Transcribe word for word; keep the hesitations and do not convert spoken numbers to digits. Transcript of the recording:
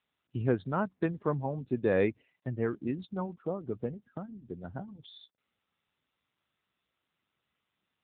He has not been from home today, and there is no drug of any kind in the house.